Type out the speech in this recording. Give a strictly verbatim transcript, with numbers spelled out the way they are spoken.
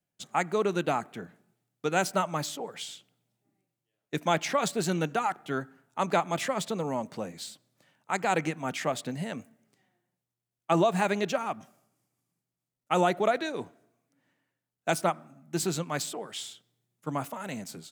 I go to the doctor, but that's not my source. If my trust is in the doctor, I've got my trust in the wrong place. I got to get my trust in him. I love having a job. I like what I do. That's not, this isn't my source for my finances.